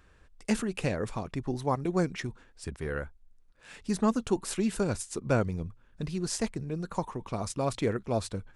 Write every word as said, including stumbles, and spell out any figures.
"Every care of Hartlepool's wonder, won't you?" said Vera. "His mother took three firsts at Birmingham, and he was second in the cockerel class last year at Gloucester.